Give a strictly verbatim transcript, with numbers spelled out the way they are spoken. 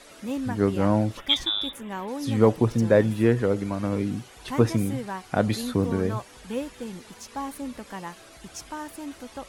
Jogão. Se tiver oportunidade um dia, jogue, mano. E, tipo assim, absurdo, velho.